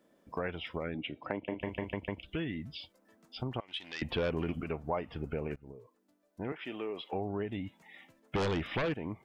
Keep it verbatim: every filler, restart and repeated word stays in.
greatest range of cranking speeds, sometimes you need to add a little bit of weight to the belly of the lure. Now if your lure is already barely floating,